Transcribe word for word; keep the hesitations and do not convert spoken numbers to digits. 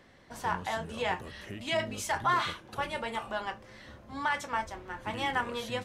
Eldia, dia bisa, wah pokoknya banyak banget macam-macam. Makanya namanya dia